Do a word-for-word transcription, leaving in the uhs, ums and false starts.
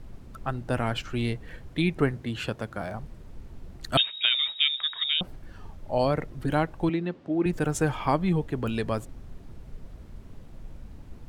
अंतर्राष्ट्रीय T twenty शतक आया और विराट कोहली ने पूरी तरह से हावी होकर बल्लेबाजी